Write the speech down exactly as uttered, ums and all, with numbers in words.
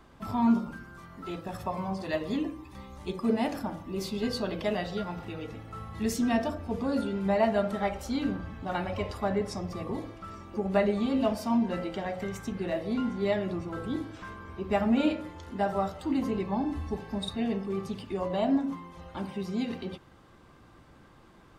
prendre des performances de la ville et connaître les sujets sur lesquels agir en priorité. Le simulateur propose une balade interactive dans la maquette trois D de Santiago pour balayer l'ensemble des caractéristiques de la ville d'hier et d'aujourd'hui et permet d'avoir tous les éléments pour construire une politique urbaine, inclusive et